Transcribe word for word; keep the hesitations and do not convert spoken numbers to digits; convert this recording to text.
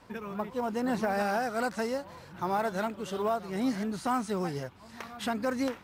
मक्के मदीने से आया है, गलत है ये। हमारे धर्म की शुरुआत यहीं हिंदुस्तान से हुई है। शंकर जी